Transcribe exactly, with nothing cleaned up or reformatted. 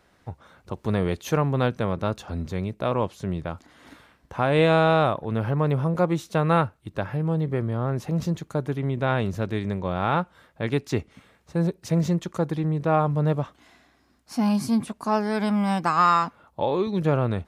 어, 덕분에 외출 한번 할 때마다 전쟁이 따로 없습니다. 다혜야, 오늘 할머니 환갑이시잖아. 이따 할머니 뵈면 생신 축하드립니다. 인사드리는 거야. 알겠지? 생, 생신 축하드립니다. 한번 해봐. 생신 축하드립니다. 어이구 잘하네.